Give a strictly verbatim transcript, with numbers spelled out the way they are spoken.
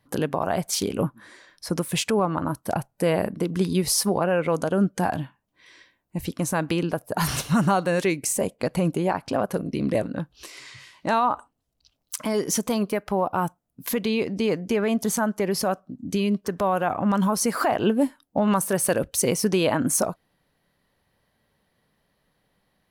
eller bara ett kilo. Så då förstår man att, att det, det blir ju svårare att råda runt det här. Jag fick en sån här bild att, att man hade en ryggsäck och tänkte jäklar vad tung din blev nu. Ja, så tänkte jag på att, för det, det, det var intressant det du sa, att det är ju inte bara om man har sig själv, om man stressar upp sig, så det är en sak.